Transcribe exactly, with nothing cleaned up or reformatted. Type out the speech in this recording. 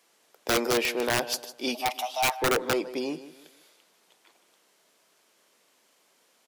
The Englishman asked, eager to hear what it might be.